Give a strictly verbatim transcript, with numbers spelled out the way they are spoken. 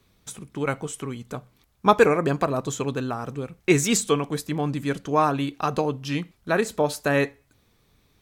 struttura costruita. Ma per ora abbiamo parlato solo dell'hardware. Esistono questi mondi virtuali ad oggi? La risposta è